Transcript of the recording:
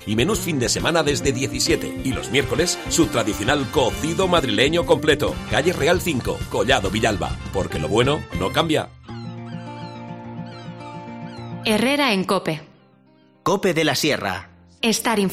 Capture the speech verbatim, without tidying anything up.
Y menús fin de semana desde diecisiete. Y los miércoles, su tradicional cocido madrileño completo. Calle Real cinco, Collado Villalba. Porque lo bueno no cambia. Herrera en COPE. COPE de la Sierra. Estar informado.